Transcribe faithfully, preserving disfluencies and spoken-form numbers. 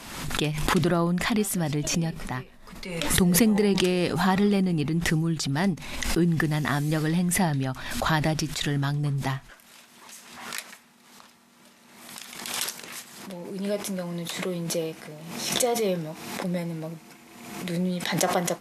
함께 부드러운 카리스마를 지녔다. 동생들에게 화를 내는 일은 드물지만 은근한 압력을 행사하며 과다 지출을 막는다. 뭐 은희 같은 경우는 주로 이제 그 식자재 막 보면은 막 눈이 반짝반짝